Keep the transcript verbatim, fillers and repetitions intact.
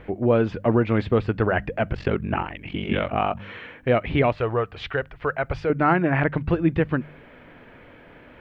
was originally supposed to direct episode nine. He, yeah. uh, you know, he also wrote the script for episode nine, and it had a completely different